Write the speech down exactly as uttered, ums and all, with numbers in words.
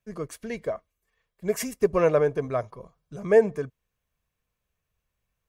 explica que no existe poner la mente en blanco. La mente,